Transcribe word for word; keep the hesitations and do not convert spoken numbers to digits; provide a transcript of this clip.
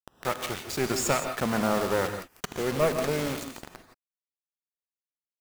Gotcha. See the sap coming out of there. So we might lose